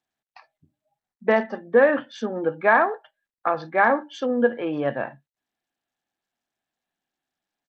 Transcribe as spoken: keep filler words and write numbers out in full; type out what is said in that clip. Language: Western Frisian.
Better deugd sûnder goud as goud sûnder eare.